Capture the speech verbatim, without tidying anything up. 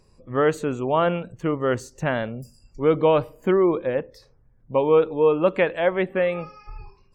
verses one through verse ten. We'll go through it, but we'll, we'll look at everything